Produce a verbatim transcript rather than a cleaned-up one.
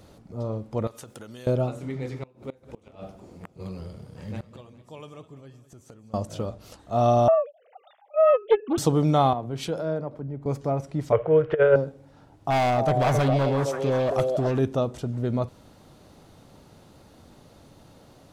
poradce premiéra. Asi bych neříkal úplně v pořádku. No ne, ne. Kolem, kolem roku dva tisíce sedmnáct třeba. A působím na V Š E, na podnikohospodářské fakultě a taková zajímavost, aktualita před dvěma